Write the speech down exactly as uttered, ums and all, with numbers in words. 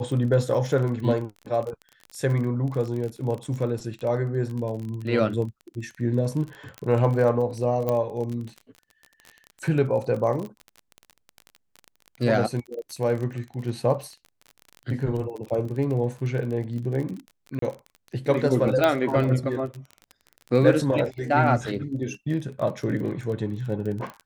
so die beste Aufstellung. Ich meine, gerade Sammy und Luca sind jetzt immer zuverlässig da gewesen. Warum Leon so nicht spielen lassen? Und dann haben wir ja noch Sarah und Philipp auf der Bank. Ja. Und das sind ja zwei wirklich gute Subs. Die können wir noch reinbringen, nochmal frische Energie bringen. Ja, ich glaube, das war letztes Mal, wir können, wir können mal... Wo würdest du Sarah sehen? Gespielt. Ah, Entschuldigung, ich wollte hier nicht reinreden.